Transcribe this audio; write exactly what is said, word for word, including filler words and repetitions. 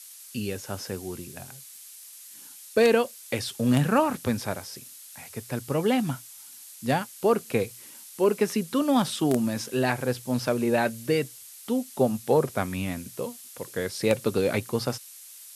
y esa seguridad. Pero es un error pensar así. Es que está el problema, ¿ya? ¿Por qué? Porque si tú no asumes la responsabilidad de tu comportamiento, porque es cierto que hay cosas